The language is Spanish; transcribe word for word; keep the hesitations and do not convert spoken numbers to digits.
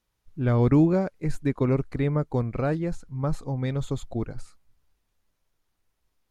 La oruga es de color crema con rayas más o menos oscuras.